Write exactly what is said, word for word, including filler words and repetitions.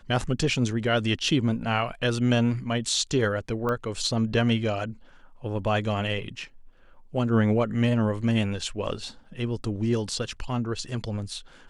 Mathematicians regard the achievement now as men might stare at the work of some demigod of a bygone age, wondering what manner of man this was, able to wield such ponderous implements